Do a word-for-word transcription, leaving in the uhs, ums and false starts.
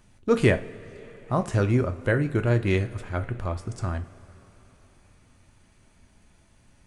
Look here, I'll tell you a very good idea of how to pass the time.